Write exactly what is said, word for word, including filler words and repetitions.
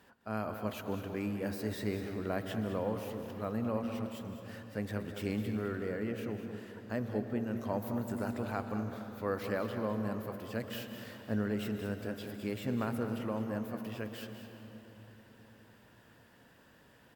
uh, of what's going to be, as they say, relaxing the laws, planning laws and such, and things have to change in rural areas. So I'm hoping and confident that that will happen for ourselves along the N fifty-six in relation to the intensification methods along the N fifty-six.